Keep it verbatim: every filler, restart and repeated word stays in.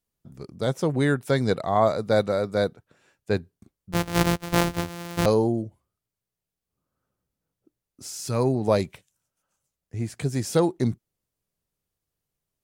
that's a weird thing that uh, that uh, that that oh so like he's because he's so imp-